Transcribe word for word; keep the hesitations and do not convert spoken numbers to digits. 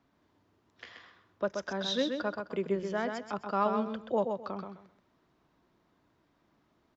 подскажи как привязать аккаунт окко